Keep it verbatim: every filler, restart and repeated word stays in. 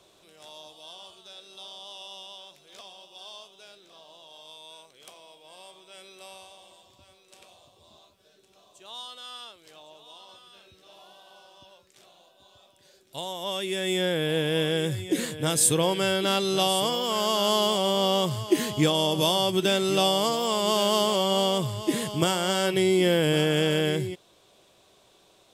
آیه نصر من الله یا عبدالله معنی